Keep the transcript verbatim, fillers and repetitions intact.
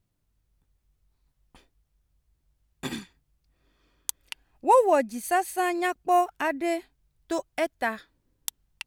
Wowɔ dzisasa nyakpɔ aɖe to eta.